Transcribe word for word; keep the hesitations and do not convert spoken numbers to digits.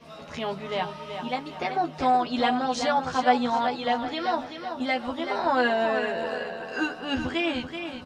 triangulaire. Il a mis tellement de temps, il a mangé en travaillant, il a vraiment, il a vraiment euh, œuvré